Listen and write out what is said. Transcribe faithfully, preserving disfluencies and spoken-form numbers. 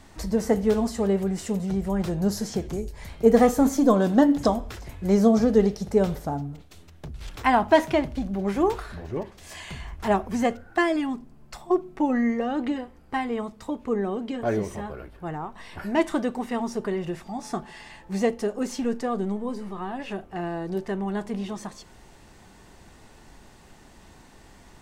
de cette violence sur l'évolution du vivant et de nos sociétés, et dresse ainsi dans le même temps les enjeux de l'équité homme-femme. Alors Pascal Pic, bonjour. Bonjour. Alors vous êtes paléanthropologue, paléanthropologue, c'est ça, voilà, maître de conférences au Collège de France. Vous êtes aussi l'auteur de nombreux ouvrages, euh, notamment l'intelligence artificielle.